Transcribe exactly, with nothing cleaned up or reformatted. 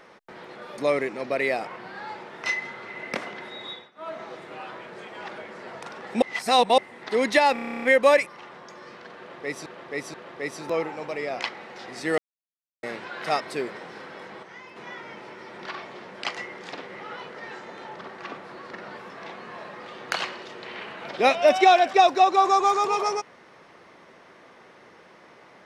Loaded, nobody out. Come on, Sal, Mo. Do a job here, buddy. Bases, bases, bases loaded, nobody out. Zero and top two. Yeah, let's go, let's go, go, go, go, go, go, go, go.